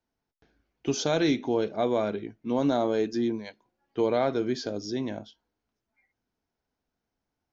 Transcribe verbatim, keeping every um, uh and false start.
Tu sarīkoji avāriju, nonāvēji dzīvnieku. To rāda visās ziņās.